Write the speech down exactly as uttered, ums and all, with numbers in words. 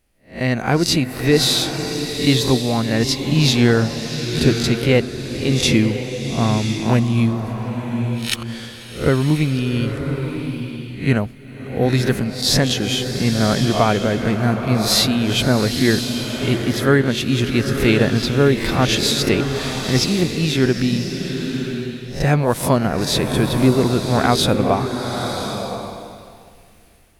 And I would say this is the one that it's easier to, to get into um, when you are removing the, you know, all these different sensors in, uh, in your body by, by not being able to see or smell or hear. It, it's very much easier to get to theta, and it's a very conscious state. And it's even easier to be, to have more fun, I would say, to, to be a little bit more outside the box.